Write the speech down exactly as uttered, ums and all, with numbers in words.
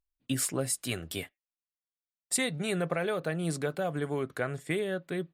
и сластинки. Все дни напролет они изготавливают конфеты,